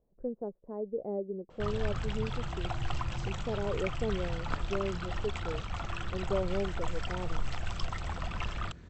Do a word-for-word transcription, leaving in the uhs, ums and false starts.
Princess tied the egg in the corner of her handkerchief and set out with Sunrise, join her sister, and go home to her father.